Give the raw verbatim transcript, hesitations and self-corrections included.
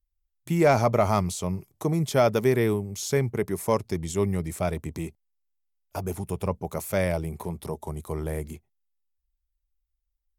Pia Abrahamson comincia ad avere un sempre più forte bisogno di fare pipì. Ha bevuto troppo caffè all'incontro con i colleghi.